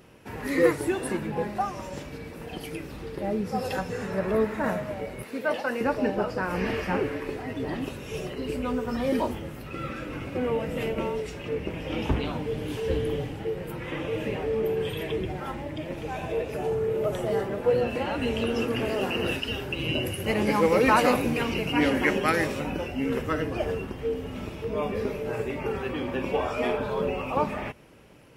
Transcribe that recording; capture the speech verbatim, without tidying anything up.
Bien sûr, c'est du bon pain. Ja, je ziet achter de logo. Die was van die rok met wat samen. Ja. Het is nog van helemaal. Hallo, helemaal. O sea, no puedo entrar ni ningún número. Pero ni aunque pague, ni aunque pague. Ni aunque pague, ni aunque pague.